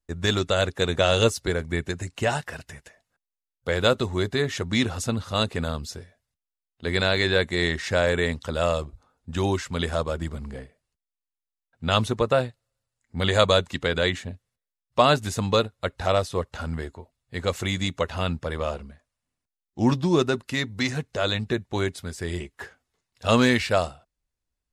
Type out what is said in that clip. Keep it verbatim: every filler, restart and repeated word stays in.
دل اتار کر کاغذ پہ رکھ دیتے تھے. کیا کرتے تھے؟ پیدا تو ہوئے تھے شبیر حسن خان کے نام سے، لیکن آگے جا کے شاعر انقلاب جوش ملیح آبادی بن گئے. نام سے پتا ہے ملیح آباد کی پیدائش ہے پانچ دسمبر اٹھارہ سو اٹھانوے کو ایک افریدی پٹھان پریوار میں. اردو ادب کے بے حد ٹیلنٹڈ پوئٹس میں سے ایک. ہمیشہ